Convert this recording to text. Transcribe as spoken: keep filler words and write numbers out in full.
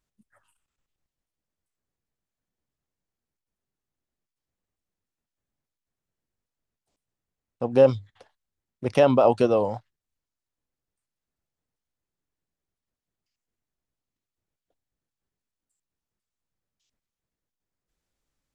طب جامد. بكام بقى وكده اهو؟